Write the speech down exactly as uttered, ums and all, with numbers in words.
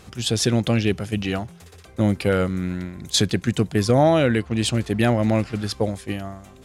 En plus, assez longtemps que j'avais pas fait de géant. Donc, euh, c'était plutôt plaisant. Les conditions étaient bien. Vraiment, le club des sports ont fait un